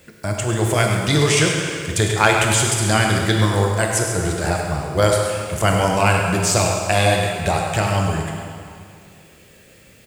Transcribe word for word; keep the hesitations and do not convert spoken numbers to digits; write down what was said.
That's where you'll find the dealership. You take I two sixty-nine to the Goodman Road exit. They're just a half mile west. You can find them online at mid south ag dot com, where you can